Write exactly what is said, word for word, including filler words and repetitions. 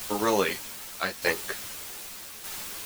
Really, I think.